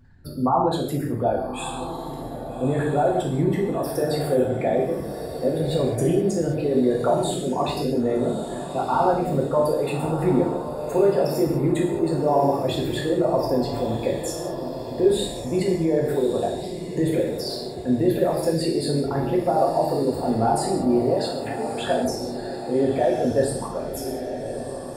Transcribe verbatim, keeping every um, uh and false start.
Maanden is actief gebruikers. Wanneer gebruikers op YouTube een advertentie verder bekijken, hebben ze zo drieëntwintig keer meer kans om actie te ondernemen naar aanleiding van de call to action van de video. Voordat je adverteert op YouTube is het wel handig als je de verschillende advertentievormen kent. Dus die zit hier even voor je bereid. Displays. Een display-advertentie is een aanklikbare afbeelding of animatie die rechts verschijnt wanneer je kijkt en desktop gebruikt.